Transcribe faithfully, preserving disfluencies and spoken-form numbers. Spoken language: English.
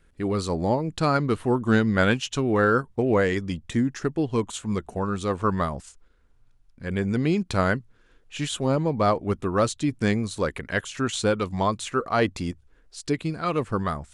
It was a long time before Grim managed to wear away the two triple hooks from the corners of her mouth, and in the meantime she swam about with the rusty things like an extra set of monster eye teeth sticking out of her mouth.